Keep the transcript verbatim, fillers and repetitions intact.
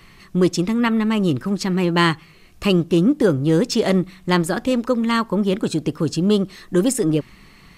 mười chín tháng năm năm hai nghìn không trăm hai mươi ba, thành kính tưởng nhớ tri ân, làm rõ thêm công lao cống hiến của Chủ tịch Hồ Chí Minh đối với sự nghiệp